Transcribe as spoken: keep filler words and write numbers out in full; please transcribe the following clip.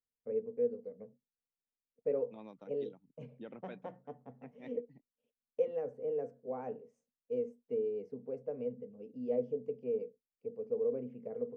por ahí porque de doctor, ¿no? No, Pero no, en, tranquilo. Yo respeto. en las, en las cuales, este, supuestamente, ¿no? Y hay gente que, que pues logró verificarlo